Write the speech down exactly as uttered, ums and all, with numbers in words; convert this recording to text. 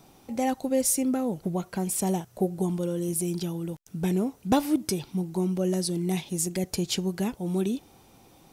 ddala ku beesimbawo ku bwa kansala ku ggombolola ez'enjawulo. Bano bavudde mu ggombolola zonna ezigatta ekibuga omuli